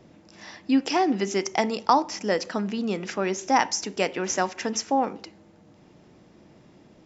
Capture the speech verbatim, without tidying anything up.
You can visit any outlet convenient for your steps to get yourself transformed.